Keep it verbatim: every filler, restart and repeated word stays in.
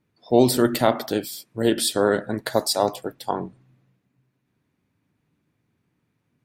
Holds her captive, rapes her, and cuts out her tongue.